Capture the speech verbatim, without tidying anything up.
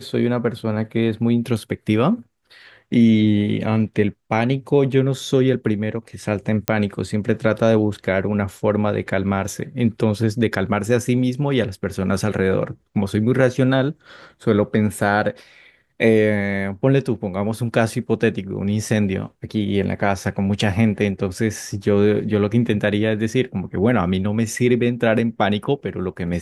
soy una persona que es muy introspectiva y ante el pánico yo no soy el primero que salta en pánico, siempre trata de buscar una forma de calmarse, entonces de calmarse a sí mismo y a las personas alrededor. Como soy muy racional, suelo pensar, eh, ponle tú, pongamos un caso hipotético, un incendio aquí en la casa con mucha gente, entonces yo, yo lo que intentaría es decir como que bueno, a mí no me sirve entrar en pánico, pero lo que me